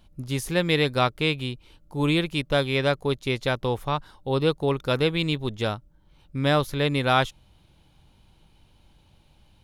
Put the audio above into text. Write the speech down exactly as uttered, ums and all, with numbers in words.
जिसलै मेरे गाह्कै गी कूरियर कीता गेदा कोई चेचा तोह्फा ओह्दे कोल कदें बी नेईं पुज्जा, में उसलै निराश होई गेआ।